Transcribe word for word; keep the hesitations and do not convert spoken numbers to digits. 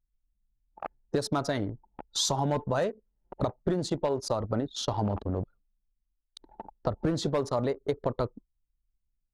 त्यसमा चाहिँ सहमत भए र प्रिन्सिपल सर पनि सहमत हुनुभयो। तर प्रिन्सिपल सरले एकपटक